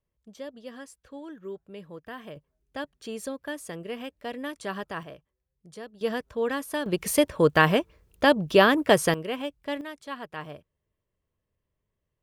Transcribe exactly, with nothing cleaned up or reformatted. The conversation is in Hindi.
जब यह स्थूल रूप में होता है तब चीज़ों का संग्रह करना चाहता है, जब यह थोड़ा सा विकसित होता है तब ज्ञान का संग्रह करना चाहता है।